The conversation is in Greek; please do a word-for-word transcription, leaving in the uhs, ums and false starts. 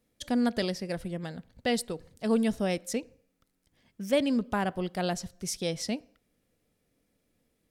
κάνει ένα τελεσίγραφο για μένα. Πες του, εγώ νιώθω έτσι, δεν είμαι πάρα πολύ καλά σε αυτή τη σχέση,